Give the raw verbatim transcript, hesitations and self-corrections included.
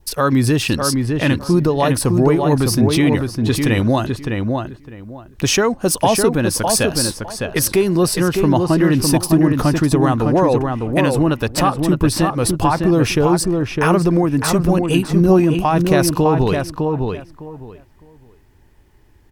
are musicians, are musicians and include the likes include of Roy Orbison Junior, just to name one. Just to name one. The show has the also, show been, a also been a success. It's gained listeners it's gained from one hundred sixty-one countries around the world and is one of the top two percent most popular shows out of the more than two point eight million podcasts globally.